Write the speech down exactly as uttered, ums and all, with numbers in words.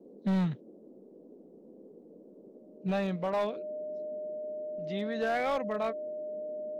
हम्म। नहीं, बड़ा जी भी जाएगा और बड़ा